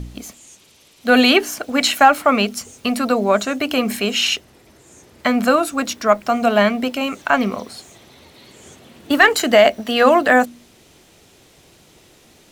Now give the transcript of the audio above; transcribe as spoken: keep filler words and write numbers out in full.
The leaves which fell from it into the water became fish, and those which dropped on the land became animals. Even today, the old earth